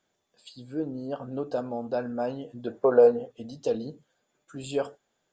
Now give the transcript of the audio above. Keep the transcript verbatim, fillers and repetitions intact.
fit venir, notamment d'Allemagne, de Pologne et d'Italie, plusieurs